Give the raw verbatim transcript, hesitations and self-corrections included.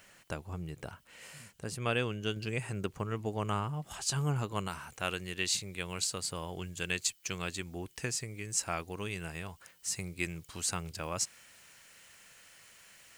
있다고 합니다. 다시 말해 운전 중에 핸드폰을 보거나 화장을 하거나 다른 일에 신경을 써서 운전에 집중하지 못해 생긴 사고로 인하여 생긴 부상자와